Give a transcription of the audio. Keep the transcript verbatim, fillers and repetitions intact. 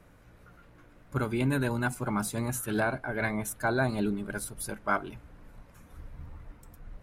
Proviene de una formación estelar a gran escala en el universo observable.